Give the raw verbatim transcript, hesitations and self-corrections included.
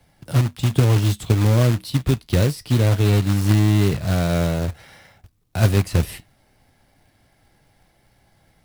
un petit enregistrement, un petit podcast qu'il a réalisé euh, avec sa fille.